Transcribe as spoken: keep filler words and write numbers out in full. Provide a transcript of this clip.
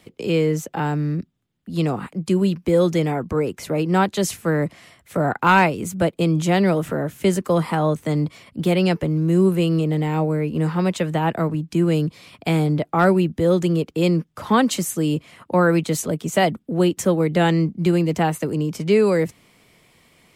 is, um, you know, do we build in our breaks, right? Not just for for our eyes, but in general for our physical health and getting up and moving in an hour. You know, how much of that are we doing? And are we building it in consciously, or are we just, like you said, wait till we're done doing the task that we need to do? Or if